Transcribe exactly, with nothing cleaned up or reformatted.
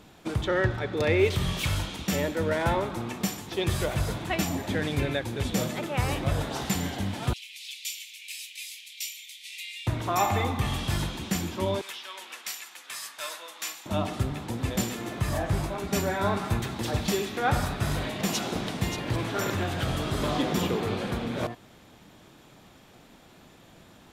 The turn, I blade, hand around, chin strap. You're turning the neck this way. Okay. Popping, controlling the shoulders, elbows up. Okay. As he comes around, I chin strap. Don't turn it down. Keep the shoulder there.